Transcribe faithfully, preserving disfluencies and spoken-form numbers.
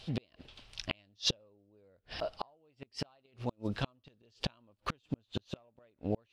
been. And so we're always excited when we come to this time of Christmas to celebrate and worship